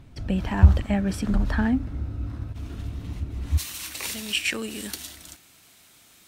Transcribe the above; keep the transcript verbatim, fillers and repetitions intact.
spit out every single time. Let me show you.